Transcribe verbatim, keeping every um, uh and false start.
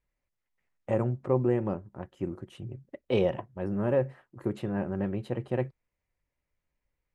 Era um problema aquilo que eu tinha. Era, mas não era. O que eu tinha na, na minha mente era que era